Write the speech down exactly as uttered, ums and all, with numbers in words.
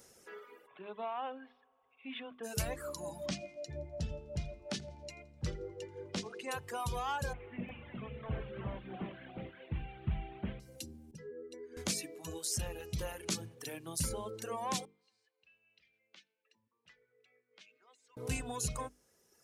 Te vas y yo te dejo, porque acabar así con nuestro amor. Si pudo ser eterno entre nosotros y no supimos con